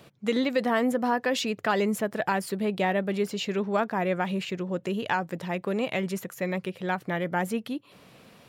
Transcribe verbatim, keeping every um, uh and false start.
दिल्ली विधानसभा का शीतकालीन सत्र आज सुबह ग्यारह बजे से शुरू हुआ। कार्यवाही शुरू होते ही आप विधायकों ने एलजी सक्सेना के खिलाफ नारेबाजी की।